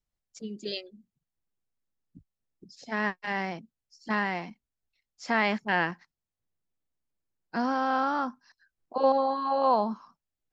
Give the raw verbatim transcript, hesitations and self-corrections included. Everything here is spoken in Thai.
จริงๆใช่ใช่ใช่ค่ะอ๋อโอ้